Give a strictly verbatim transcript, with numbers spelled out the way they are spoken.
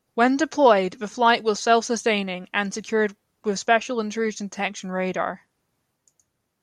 When deployed, the flight was self-sustaining and secured with Special Intrusion Detection radar.